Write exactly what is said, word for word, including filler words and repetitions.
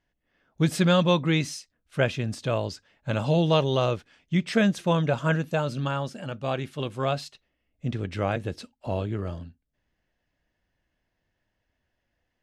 With some elbow grease, fresh installs, and a whole lot of love, you transformed one hundred thousand miles and a body full of rust into a drive that's all your own.